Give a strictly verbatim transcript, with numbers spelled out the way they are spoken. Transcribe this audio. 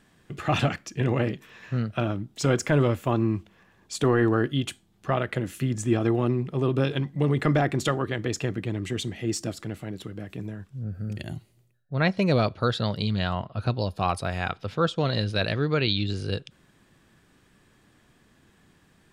product in a way. Hmm. Um, so it's kind of a fun story where each product kind of feeds the other one a little bit. And when we come back and start working on Basecamp again, I'm sure some Hey stuff's going to find its way back in there. Mm-hmm. Yeah. When I think about personal email, a couple of thoughts I have. The first one is that everybody uses it